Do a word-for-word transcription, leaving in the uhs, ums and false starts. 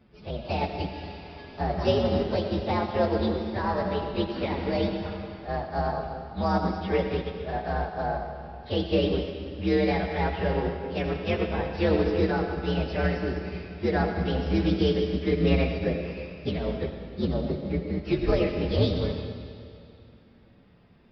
Fantastic. Uh, Jalen, looks like you found trouble. He was solid, made a big shot late. Uh, uh, Mob was terrific. Uh, uh, uh, K J was good out of foul trouble. Every, everybody, Joe was good off the bench. Ernest was good off the bench. Zuby gave us some good minutes, but, you know, the, you know, the, the, the two players in the game were